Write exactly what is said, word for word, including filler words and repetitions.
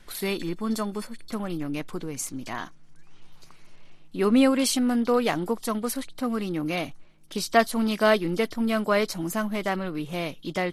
복수의 일본 정부 소식통을 인용해 보도했습니다. 요미우리 신문도 양국 정부 소식통을 인용해 기시다 총리가 윤 대통령과의 정상회담을 위해 이달